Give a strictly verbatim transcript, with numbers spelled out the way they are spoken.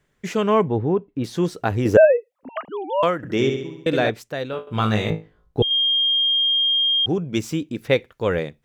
পলিউশ্যনৰ বহুত ইছ্যুজ আহি যায় মানুহৰ ডে টু ডে লাইফষ্টাইলত মানে বহুত বেছি ইফেক্ট কৰে